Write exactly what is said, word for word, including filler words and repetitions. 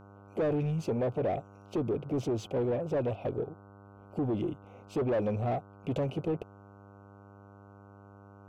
गारिनि जेंनाफोरा जोबोद गोसो सिफायग्रा जानो हागौ, गुबैयै जेब्ला नोंहा बिथांखिफोर